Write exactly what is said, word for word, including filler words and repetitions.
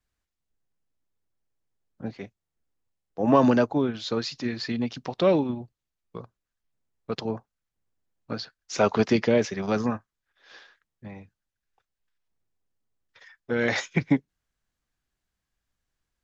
Ok. Pour moi, Monaco, ça aussi, t'es- c'est une équipe pour toi ou pas, pas trop? Ouais, c'est c'est à côté, quand même, c'est les voisins. Mais- Ouais.